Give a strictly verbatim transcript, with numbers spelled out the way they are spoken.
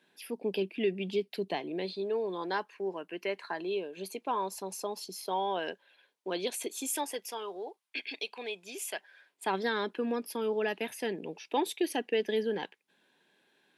Il faut qu'on calcule le budget total. Imaginons, on en a pour euh, peut-être aller, euh, je sais pas, hein, cinq cents, six cents, euh, on va dire six cents, sept cents euros, et qu'on est dix, ça revient à un peu moins de cent euros la personne. Donc je pense que ça peut être raisonnable.